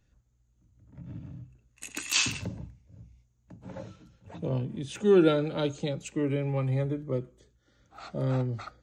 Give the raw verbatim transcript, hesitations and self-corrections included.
So you screw it on. I can't screw it in one-handed, but um,